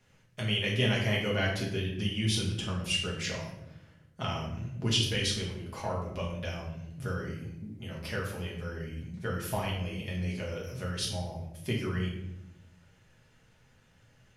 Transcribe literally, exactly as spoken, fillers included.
I mean, again, I kind of go back to the, the use of the term of scripture, um, which is basically when you carve a bone down very, you know, carefully and very, very finely and make a, a very small figurine.